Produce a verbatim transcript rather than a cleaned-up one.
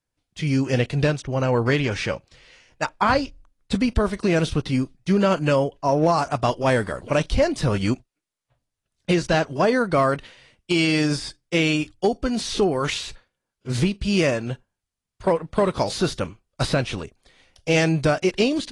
to you in a condensed one-hour radio show. Now, I, to be perfectly honest with you, do not know a lot about WireGuard. What I can tell you is that WireGuard is a open source V P N pro- protocol system, essentially. And uh, it aims